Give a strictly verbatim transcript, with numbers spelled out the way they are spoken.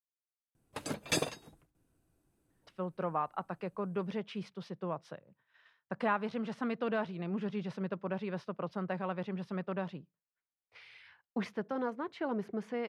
filtrovat a tak jako dobře číst tu situaci. Tak já věřím, že se mi to daří. Nemůžu říct, že se mi to podaří ve sto procent, ale věřím, že se mi to daří. Už jste to naznačila. My jsme si